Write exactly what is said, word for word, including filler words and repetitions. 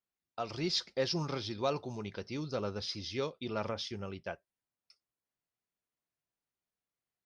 El risc és un residual comunicatiu de la decisió i la racionalitat.